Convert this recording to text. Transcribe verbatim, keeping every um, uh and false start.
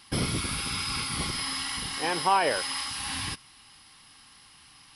And higher.